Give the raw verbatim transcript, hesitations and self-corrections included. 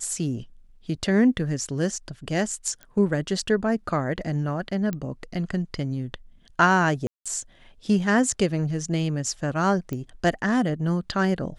C. He turned to his list of guests who register by card and not in a book and continued, "Ah, yes, he has given his name as Ferralti, but added no title.